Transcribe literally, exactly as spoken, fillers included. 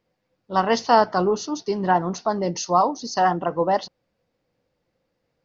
La resta de talussos tindran uns pendents suaus i seran recoberts amb totxo.